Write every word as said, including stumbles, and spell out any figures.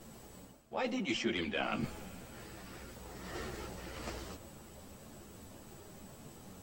Why did you shoot him down?